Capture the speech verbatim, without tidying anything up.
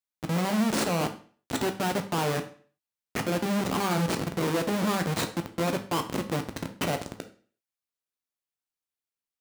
The man he saw stood by the fire, spreading his arms into a webbing harness which brought a box of books to his chest.